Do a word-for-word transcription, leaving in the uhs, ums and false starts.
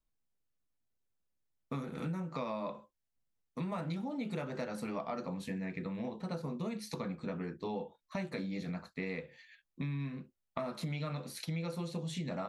うん、なんか、まあ、日本に比べたらそれはあるかもしれないけども、ただそのドイツとかに比べると、はいかいいえじゃなくて、うん、あ、君がの、君がそうしてほしいなら、